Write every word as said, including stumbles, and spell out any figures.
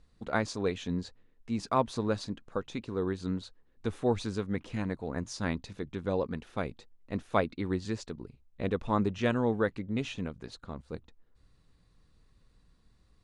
isolations, these obsolescent particularisms, the forces of mechanical and scientific development fight, and fight irresistibly, and upon the general recognition of this conflict,